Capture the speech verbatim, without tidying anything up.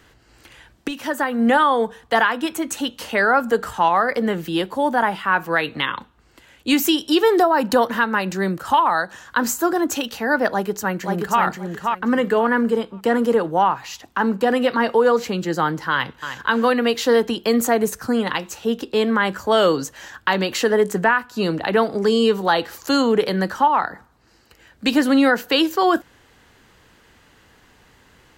Because I know that I get to take care of the car and the vehicle that I have right now. You see, even though I don't have my dream car, I'm still going to take care of it like it's my dream like car. It's my dream car. I'm going to go and I'm going to get it washed. I'm going to get my oil changes on time. I'm going to make sure that the inside is clean. I take in my clothes. I make sure that it's vacuumed. I don't leave like food in the car. Because when you are faithful with